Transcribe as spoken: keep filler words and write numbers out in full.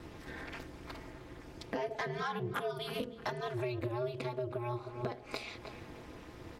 But I'm not a girly, I'm not a very girly type of girl, but